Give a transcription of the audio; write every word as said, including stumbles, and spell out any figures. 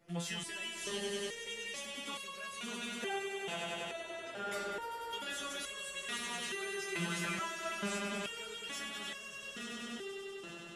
Emoción será insólita. Sitio geográfico donde se ofrecen los videos como el centro de